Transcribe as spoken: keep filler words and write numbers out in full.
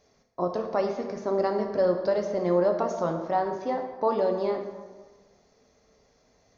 Otros países que son grandes productores en Europa son Francia, Polonia,